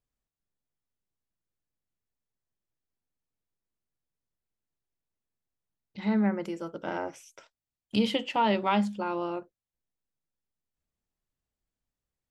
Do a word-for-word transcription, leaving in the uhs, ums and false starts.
Home remedies are the best. You should try rice flour.